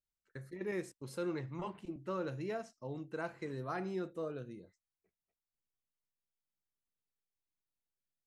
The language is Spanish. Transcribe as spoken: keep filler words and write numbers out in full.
¿Prefieres usar un smoking todos los días o un traje de baño todos los días?